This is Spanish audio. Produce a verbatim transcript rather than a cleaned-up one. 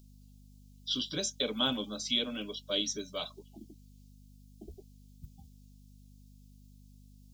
Sus tres hermanos nacieron en los Países Bajos.